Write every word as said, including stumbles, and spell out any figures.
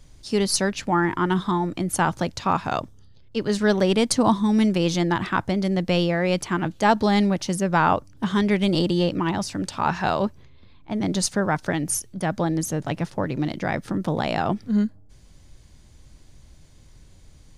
a search warrant on a home in South Lake Tahoe. It was related to a home invasion that happened in the Bay Area town of Dublin, which is about one hundred eighty-eight miles from Tahoe. And then just for reference, Dublin is a, like a forty minute drive from Vallejo. Mm-hmm.